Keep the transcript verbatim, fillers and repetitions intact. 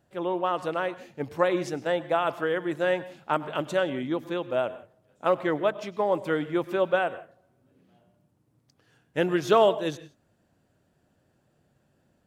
a little while tonight and praise and thank God for everything, I'm, I'm telling you, you'll feel better. I don't care what you're going through, you'll feel better. End result is